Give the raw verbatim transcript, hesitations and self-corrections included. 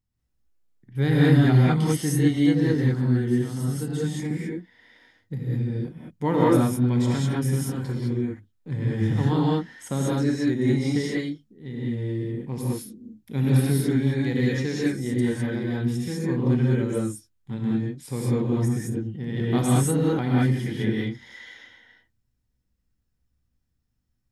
Ve yapmak istediğinde de yapabiliyorsun aslında çünkü e, bu arada aslında başkan gazetesine hatırlıyorum. E, ama sadece dediğin şey e, o öne sürdüğün gerekçe yeterli gelmişti. Onları biraz hani sorgulamak istedim. E, aslında aynı fikirdeyim.